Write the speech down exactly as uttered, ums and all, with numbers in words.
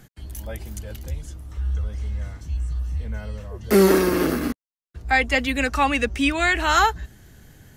liking dead things. They're liking uh, inanimate objects. Alright, Dad, you gonna call me the P word, huh?